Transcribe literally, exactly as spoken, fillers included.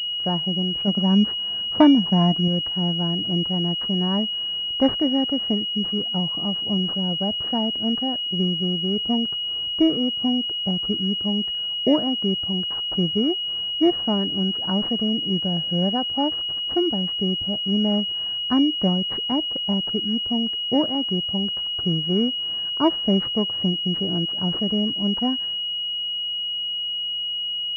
deutschsprachigen Programms von Radio Taiwan International. Das Gehörte finden Sie auch auf unserer Website unter w w w punkt d e punkt r t i punkt org punkt t v. Wir freuen uns außerdem über Hörerpost, zum Beispiel per E-Mail an deutsch at r t i punkt org punkt t v. Auf Facebook finden Sie uns außerdem unter